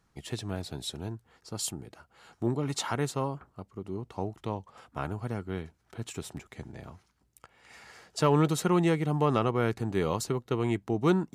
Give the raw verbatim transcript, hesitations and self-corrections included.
최지만 선수는 썼습니다. 몸 관리 잘해서 앞으로도 더욱더 많은 활약을 펼쳐줬으면 좋겠네요. 자, 오늘도 새로운 이야기를 한번 나눠봐야 할 텐데요. 새벽다방이 뽑은